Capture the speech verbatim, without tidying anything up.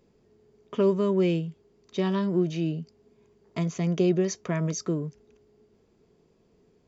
Clover Way Jalan Uji and Saint Gabriel's Primary School